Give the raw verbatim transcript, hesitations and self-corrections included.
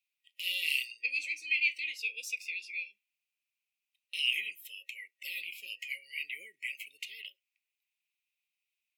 And it was WrestleMania thirty, so it was six years ago. Oh, he didn't fall apart then. He fell apart when Randy Orton beat him for the title.